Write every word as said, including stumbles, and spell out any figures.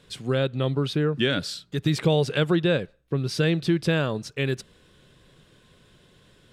It's red numbers here. Yes. Get these calls every day from the same two towns, and it's